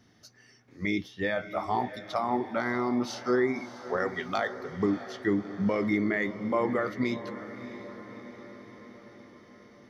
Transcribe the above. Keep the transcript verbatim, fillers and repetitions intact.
Meet you at the honky-tonk down the street, where we like to boot, scoot, buggy, make Bogarts meet the